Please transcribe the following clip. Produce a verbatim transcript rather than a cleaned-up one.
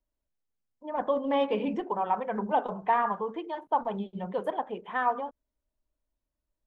Nhưng mà tôi mê cái hình thức của nó lắm, vì nó đúng là cầm cao mà tôi thích nhá, xong và nhìn nó kiểu rất là thể thao nhá.